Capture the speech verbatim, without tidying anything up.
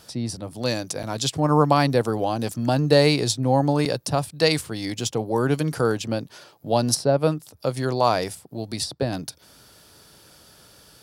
season of Lent. And I just want to remind everyone, if Monday is normally a tough day for you, just a word of encouragement, one-seventh of your life will be spent